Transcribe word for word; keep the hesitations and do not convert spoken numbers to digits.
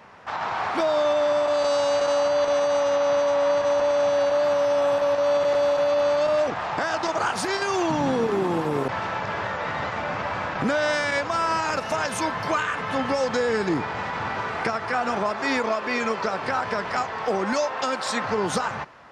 Goal! É do Brasil! Neymar faz o quarto gol dele. Kaká no Robinho, Robinho no Kaká, Kaká olhou antes de cruzar.